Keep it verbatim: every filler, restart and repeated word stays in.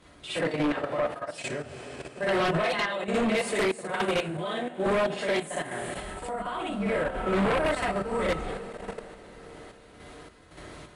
trading out the floor for us. Sure. We're going to learn right now a new mystery surrounding One World Trade Center. For about a year, reporters have reported